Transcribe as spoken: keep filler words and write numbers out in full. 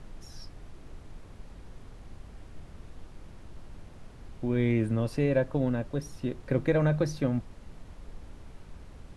Pues no sé, era como una cuestión, creo que era una cuestión